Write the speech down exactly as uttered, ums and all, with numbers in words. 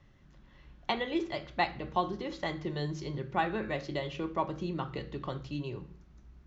analysts expect the positive sentiments in the private residential property market to continue